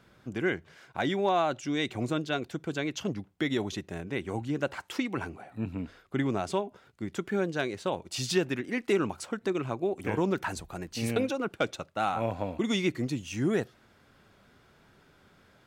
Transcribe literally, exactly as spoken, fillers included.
들을 아이오와주의 경선장 투표장에 천육백여 곳이 있다는데 여기에다 다 투입을 한 거예요. 음흠. 그리고 나서 그 투표 현장에서 지지자들을 일 대일로 막 설득을 하고 여론을 네. 단속하는 지상전을 음. 펼쳤다. 어허. 그리고 이게 굉장히 유효했다.